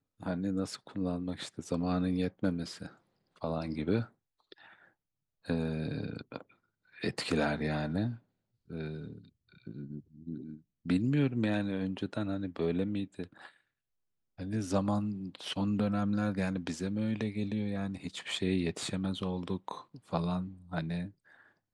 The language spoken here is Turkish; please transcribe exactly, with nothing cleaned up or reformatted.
Hani nasıl kullanmak, işte zamanın yetmemesi falan gibi e, etkiler yani. E, Bilmiyorum yani, önceden hani böyle miydi? Hani zaman son dönemler yani bize mi öyle geliyor, yani hiçbir şeye yetişemez olduk falan hani.